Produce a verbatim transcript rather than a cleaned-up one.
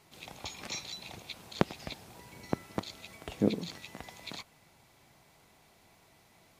Q.